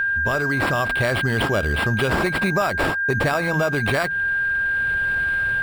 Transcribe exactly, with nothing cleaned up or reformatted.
Buttery soft cashmere sweaters from just sixty bucks. Italian leather jacket.